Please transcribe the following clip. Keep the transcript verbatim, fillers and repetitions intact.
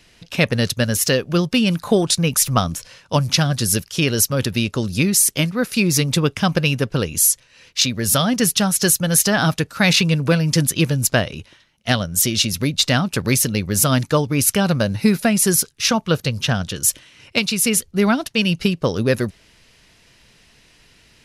Cabinet Minister will be in court next month on charges of careless motor vehicle use and refusing to accompany the police. She resigned as Justice Minister after crashing in Wellington's Evans Bay. Allan says she's reached out to recently resigned Golri Skadaman, who faces shoplifting charges. And she says there aren't many people who ever